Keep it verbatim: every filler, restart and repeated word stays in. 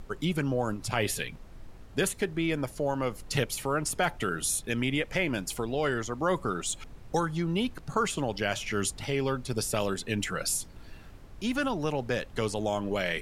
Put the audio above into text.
or even more enticing. This could be in the form of tips for inspectors, immediate payments for lawyers or brokers, or unique personal gestures tailored to the seller's interests. Even a little bit goes a long way